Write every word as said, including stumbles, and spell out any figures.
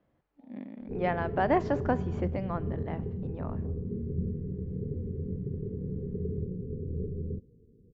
Mm, yeah lah, but that's just cause he's sitting on the left in yours.